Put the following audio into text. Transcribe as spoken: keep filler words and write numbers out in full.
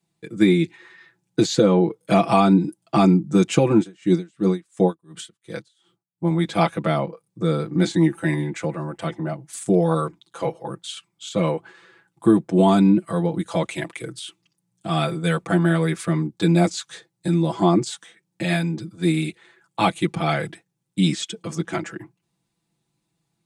The so uh, on on the children's issue, there's really four groups of kids. When we talk about the missing Ukrainian children, we're talking about four cohorts. So group one are what we call camp kids. Uh, they're primarily from Donetsk and Luhansk and the occupied east of the country.